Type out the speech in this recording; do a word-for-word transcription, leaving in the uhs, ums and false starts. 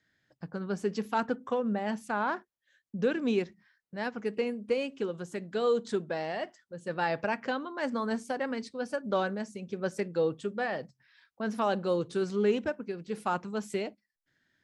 É quando você, de fato, começa a dormir, né? Porque tem, tem aquilo, você go to bed, você vai para a cama, mas não necessariamente que você dorme assim que você go to bed. Quando você fala go to sleep, é porque, de fato, você